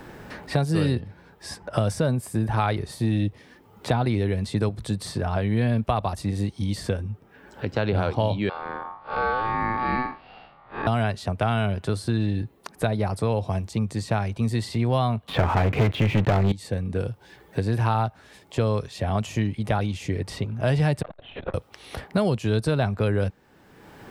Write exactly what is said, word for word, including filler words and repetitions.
像是呃瑟恩斯他也是家里的人其实都不支持啊，因为爸爸其实是医生，还家里还有医院。当然想当然就是在亚洲的环境之下，一定是希望小孩可以继续当医生的。可是他就想要去意大利学琴，而且还找学了。那我觉得这两个人